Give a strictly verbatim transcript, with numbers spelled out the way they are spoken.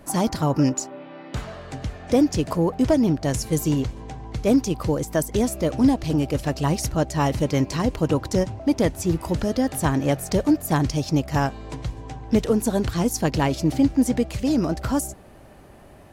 zeitraubend. Dentico übernimmt das für Sie. Dentico ist das erste unabhängige Vergleichsportal für Dentalprodukte mit der Zielgruppe der Zahnärzte und Zahntechniker. Mit unseren Preisvergleichen finden Sie bequem und kostenlos